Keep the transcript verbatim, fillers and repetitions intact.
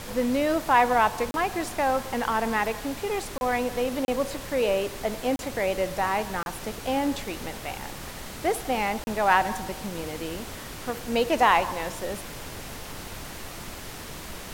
The new fiber optic microscope and automatic computer scoring, they've been able to create an integrated diagnostic and treatment van. This van can go out into the community, make a diagnosis,